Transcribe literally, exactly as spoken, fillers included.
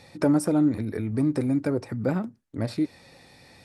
انت مثلا ال- البنت اللي انت بتحبها، ماشي،